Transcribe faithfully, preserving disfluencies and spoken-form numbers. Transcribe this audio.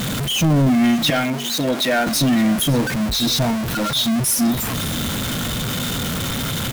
术于将作家置于作品之上的心思。